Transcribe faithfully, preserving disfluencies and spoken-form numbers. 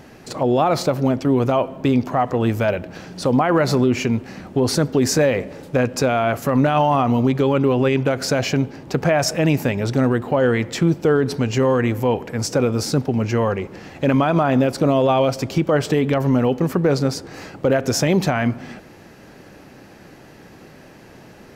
A lot of stuff went through without being properly vetted. So my resolution will simply say that uh, from now on, when we go into a lame duck session, to pass anything is going to require a two-thirds majority vote instead of the simple majority. And in my mind, that's going to allow us to keep our state government open for business, but at the same time,